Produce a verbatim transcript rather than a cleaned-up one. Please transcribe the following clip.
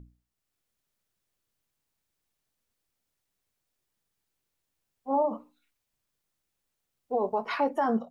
哦，我我太赞同。